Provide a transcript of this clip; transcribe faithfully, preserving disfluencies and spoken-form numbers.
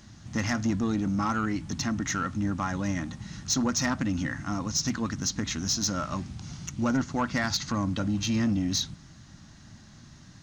that have the ability to moderate the temperature of nearby land. So what's happening here? Uh, let's take a look at this picture. This is a, a weather forecast from W G N News.